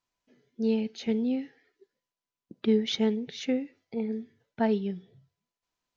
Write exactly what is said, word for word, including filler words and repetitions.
Nhẹ chân như điếu xanh sữa en bay dựng